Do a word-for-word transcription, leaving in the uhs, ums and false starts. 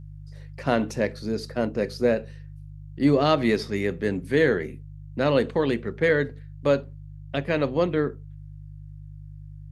context this, context that. You obviously have been very, not only poorly prepared, but I kind of wonder